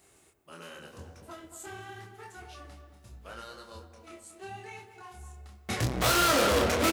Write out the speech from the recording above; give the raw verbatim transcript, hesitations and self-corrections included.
Banana boat. Fun, protection. Banana boat. It's thirty plus.